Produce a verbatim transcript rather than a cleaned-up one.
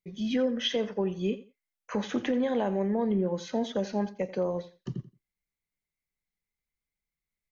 Guillaume Chevrollier, pour soutenir l'amendement numéro cent soixante-quatorze.